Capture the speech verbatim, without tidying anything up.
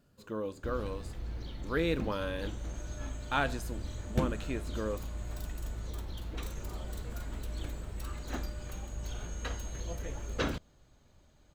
girls, girls. Red wine. I just want to kiss girls.